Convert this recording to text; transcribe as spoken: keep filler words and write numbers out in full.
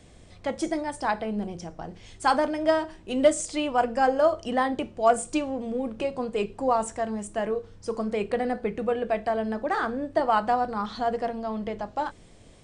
ఖచ్చితంగా స్టార్ట్ అయిందనే చెప్పాలి. సాధారణంగా ఇండస్ట్రీ వర్గాల్లో ఇలాంటి పాజిటివ్ మూడ్కే కొంత ఎక్కువ ఆస్కారం ఇస్తారు. సో కొంత ఎక్కడైనా పెట్టుబడులు పెట్టాలన్నా కూడా అంత వాతావరణం ఆహ్లాదకరంగా ఉంటే తప్ప